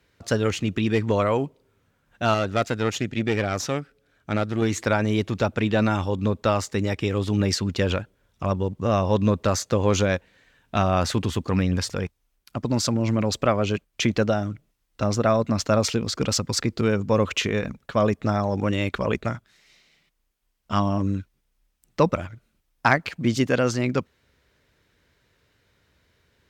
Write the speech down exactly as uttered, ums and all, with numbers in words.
dvadsaťročný príbeh borov, dvadsaťročný príbeh rásoch a na druhej strane je tu tá pridaná hodnota z tej nejakej rozumnej súťaže alebo hodnota z toho, že sú tu súkromní investori. A potom sa môžeme rozprávať, že či teda tá zdravotná starostlivosť, ktorá sa poskytuje v boroch, či je kvalitná alebo nie je kvalitná. Um, Dobre. Ak by ti teraz niekto